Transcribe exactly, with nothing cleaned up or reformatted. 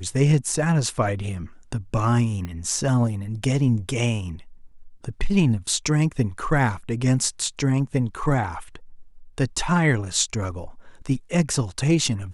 They had satisfied him, the buying and selling and getting gain, the pitting of strength and craft against strength and craft, the tireless struggle, the exultation of